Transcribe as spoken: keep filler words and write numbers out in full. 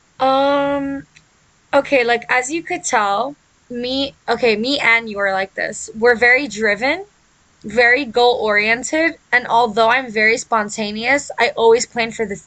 Um, okay, like as you could tell, me, okay, me and you are like this. We're very driven, very goal oriented, and although I'm very spontaneous, I always plan for the